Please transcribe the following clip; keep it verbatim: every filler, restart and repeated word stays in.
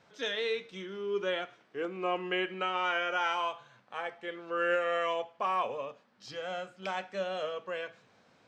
Take you there in the midnight hour. I can real power just like a prayer.